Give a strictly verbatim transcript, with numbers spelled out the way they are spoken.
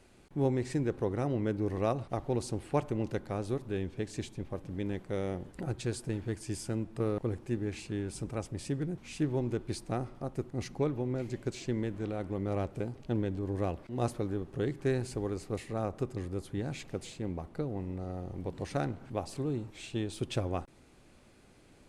Vom extinde programul în mediul rural. Acolo sunt foarte multe cazuri de infecții. Știm foarte bine că aceste infecții sunt colective și sunt transmisibile și vom depista atât în școli, vom merge cât și în mediile aglomerate, în mediul rural. Astfel de proiecte se vor desfășura atât în județul Iași, cât și în Bacău, în Botoșani, Vaslui și Suceava.